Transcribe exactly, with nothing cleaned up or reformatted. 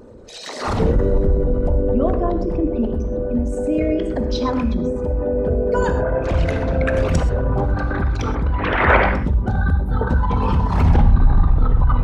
You're going to compete in a series of challenges. Go on!